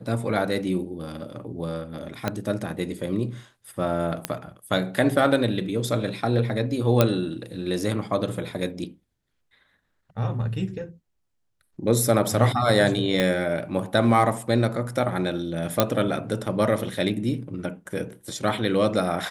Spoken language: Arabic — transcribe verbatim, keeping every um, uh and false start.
خدتها في اولى اعدادي و... ولحد تالتة اعدادي، فاهمني. ف... ف... فكان فعلا اللي بيوصل للحل الحاجات دي هو ال- اللي ذهنه حاضر في الحاجات دي. اه، ما اكيد كده. بص انا ما هي دي بصراحة الفكره. يعني آه، مهتم اعرف منك اكتر عن الفترة اللي قضيتها بره في الخليج دي، انك تشرح لي الوضع